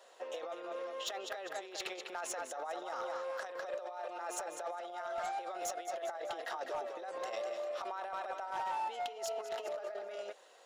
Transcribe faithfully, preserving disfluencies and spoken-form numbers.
एवं शंकर बीज कीटनाशक दवाइयाँ, खरपतवार नाशक दवाइयाँ एवं सभी प्रकार की खाद उपलब्ध है। हमारा पता पीके स्कूल के बगल में